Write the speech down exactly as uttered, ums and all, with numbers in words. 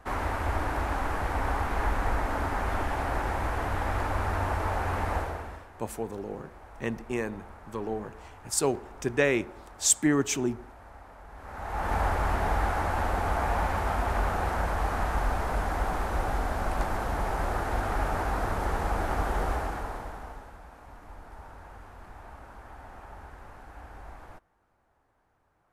Before the Lord and in the Lord. And so today, spiritually,